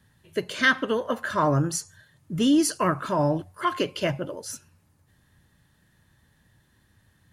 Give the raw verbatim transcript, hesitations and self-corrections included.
the capital of columns, these are called Crockett capitals.